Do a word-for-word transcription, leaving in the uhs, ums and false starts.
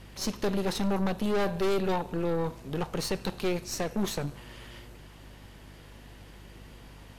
Existe aplicación normativa de los, los, de los preceptos que se acusan.